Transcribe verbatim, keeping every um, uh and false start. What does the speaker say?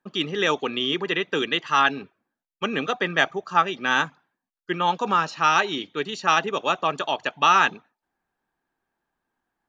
ต้องกินให้เร็วกว่านี้เพื่อจะได้ตื่นได้ทันมันเหมือนก็เป็นแบบทุกครั้งอีกนะคือน้องก็มาช้าอีกโดยที่ช้าที่บอกว่าตอนจะออกจากบ้าน